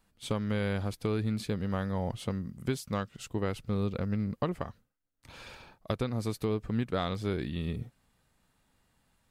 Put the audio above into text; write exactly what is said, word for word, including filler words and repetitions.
som øh, har stået i hendes hjem i mange år, som vist nok skulle være smedet af min oldefar. Og den har så stået på mit værelse i